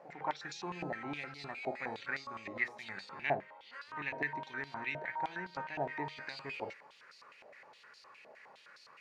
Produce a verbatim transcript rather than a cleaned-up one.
enfocarse solo en la Liga y en la Copa del Rey, donde ya está en el final. El Atlético de Madrid acaba de empatar ante el Getafe por